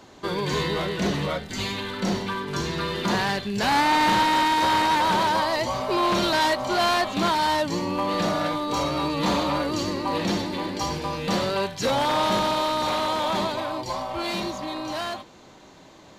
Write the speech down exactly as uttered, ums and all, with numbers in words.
At night, moonlight floods my room. The dawn brings me nothing.